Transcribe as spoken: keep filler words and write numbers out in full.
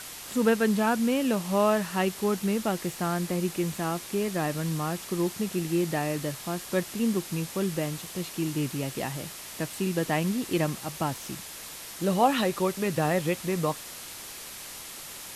सूबे पंजाब में Lahore high court में पाकिस्तान तहरीक इंसाफ के रायबंद मार्च को रोकने के लिए दायर दरख्वास्त पर तीन रुकनी फुल बेंच तश्कील दे दिया गया है। तफसील बताएंगी इरम अब्बासी। लाहौर हाई कोर्ट में दायर रिट में